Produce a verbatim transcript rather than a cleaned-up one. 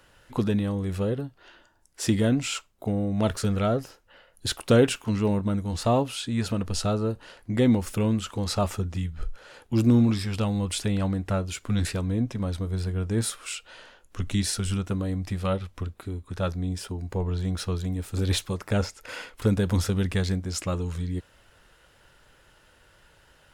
com o Daniel Oliveira, Ciganos, com o Marcos Andrade, Escuteiros, com o João Armando Gonçalves, e a semana passada Game of Thrones, com o Safa Dib. Os números e os downloads têm aumentado exponencialmente e mais uma vez agradeço-vos, porque isso ajuda também a motivar, porque, coitado de mim, sou um pobrezinho sozinho a fazer este podcast, portanto é bom saber que há gente desse lado a ouvir.